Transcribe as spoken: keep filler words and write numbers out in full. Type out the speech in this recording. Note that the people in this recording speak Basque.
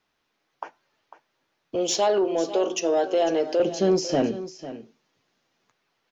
Unzalu motortxo batean etortzen zen.